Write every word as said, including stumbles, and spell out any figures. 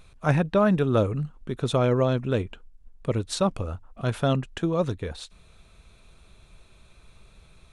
I had dined alone because I arrived late, but at supper I found two other guests.